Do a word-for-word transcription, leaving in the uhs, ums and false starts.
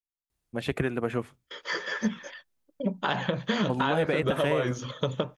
المشاكل اللي بشوفها. والله عارف بقيت انها اخاف. بايظه.